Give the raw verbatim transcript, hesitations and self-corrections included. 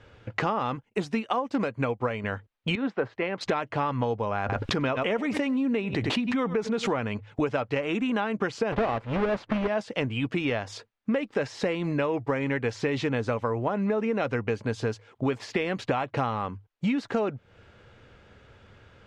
Com is the ultimate no-brainer. Use the Stamps dot com mobile app to mail everything you need to keep your business running with up to eighty-nine percent off U S P S and U P S. Make the same no-brainer decision as over one million other businesses with Stamps dot com. Use code